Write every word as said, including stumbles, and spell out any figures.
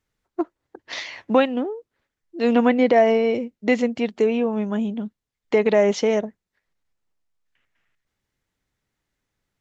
Bueno, de una manera de, de sentirte vivo, me imagino, de agradecer.